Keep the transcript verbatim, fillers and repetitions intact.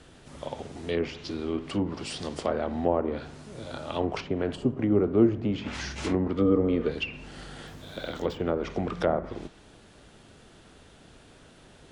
ao mês de outubro, se não me falha a memória, há um crescimento superior a dois dígitos do número de dormidas relacionadas com o mercado